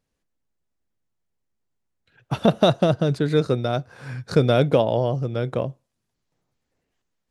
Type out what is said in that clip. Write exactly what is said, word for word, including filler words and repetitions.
哈哈哈，就是很难很难搞啊，很难搞。